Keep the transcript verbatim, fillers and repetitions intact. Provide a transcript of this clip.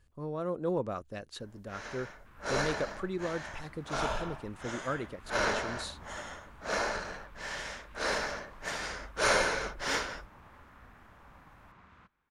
"Oh, I don't know about that," said the doctor. "They make up pretty large packages of pemmican for the Arctic expeditions."